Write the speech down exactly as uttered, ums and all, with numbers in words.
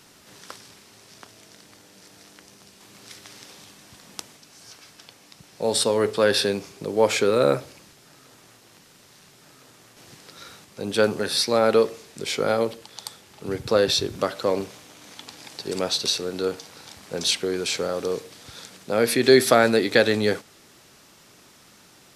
Also replacing the washer there. Then gently slide up the shroud and replace it back on to your master cylinder, then screw the shroud up. Now if you do find that you're getting your